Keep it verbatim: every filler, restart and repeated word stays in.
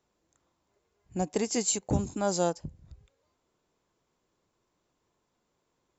на тридцать секунд назад